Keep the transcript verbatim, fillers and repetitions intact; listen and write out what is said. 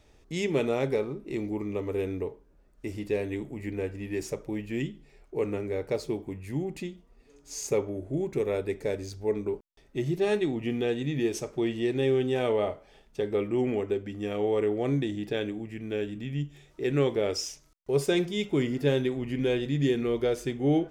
imanagal e gurdam rendo e hitande ujunaji ɗiɗi e sappo e joyi o nanga kaso ko juuti sabu hutorade kalis bonɗo. E hitande ujunnaji ɗiɗi e sappo e jeenayi o ñaawa caggal ɗum o ɗaɓɓi ñaawore wonde hitande ujunnaji ɗiɗi e nogas. O sanki ko hitande ujunnaji ɗiɗi e nogas e goo